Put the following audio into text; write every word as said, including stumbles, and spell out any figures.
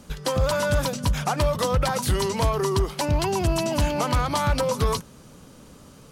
I no go die tomorrow. Mm-hmm. My mama no go